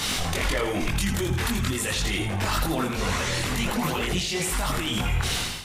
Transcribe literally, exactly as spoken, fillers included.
Cacao, tu peux toutes les acheter. Parcours le monde, découvre les richesses par pays.